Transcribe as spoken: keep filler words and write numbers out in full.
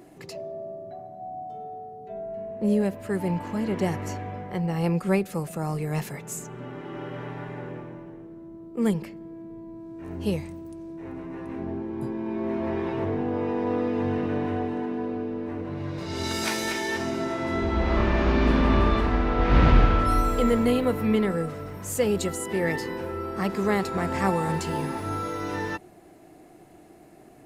You have proven quite adept, and I am grateful for all your efforts. Link. Here. In the name of Mineru, Sage of Spirit, I grant my power unto you.